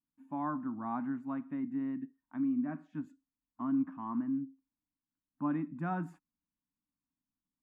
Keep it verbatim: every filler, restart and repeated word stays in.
Favre to Rodgers like they did. I mean, that's just uncommon. But it does